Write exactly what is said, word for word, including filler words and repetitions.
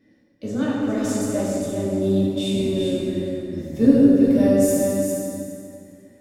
It's not a process that you need to do because